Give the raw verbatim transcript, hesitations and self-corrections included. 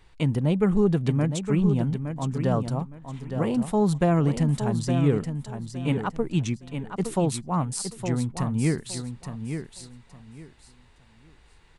In the neighborhood of the Mediterranean, on the delta, rain falls barely ten times a year. In Upper Egypt, it falls once during ten years.